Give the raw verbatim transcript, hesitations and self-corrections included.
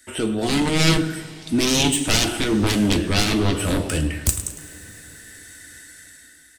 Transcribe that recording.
The water means faster when the ground was opened.